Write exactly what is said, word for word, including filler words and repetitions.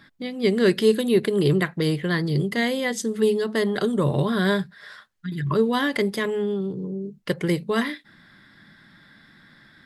Những những người kia có nhiều kinh nghiệm, đặc biệt là những cái, a, sinh viên ở bên Ấn Độ á hả? Họ giỏi quá, cạnh tranh kịch liệt quá.